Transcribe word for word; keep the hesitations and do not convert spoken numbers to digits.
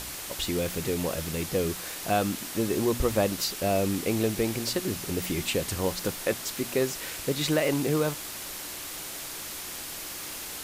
obviously UEFA doing whatever they do, um, it will prevent um, England being considered in the future to host events, because they're just letting whoever